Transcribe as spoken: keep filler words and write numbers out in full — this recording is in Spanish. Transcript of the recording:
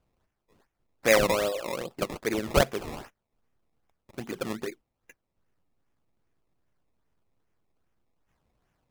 pero la experiencia pues completamente